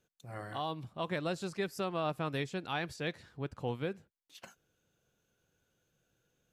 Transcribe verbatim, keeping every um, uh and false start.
All right. Um. Okay, let's just give some uh, foundation. I am sick with COVID.